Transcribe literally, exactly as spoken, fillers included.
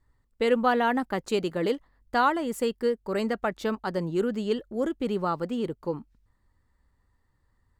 பெரும்பாலான கச்சேரிகளில், தாள இசைக்கு குறைந்தபட்சம் அதன் இறுதியில் ஒரு பிரிவாவது இருக்கும்.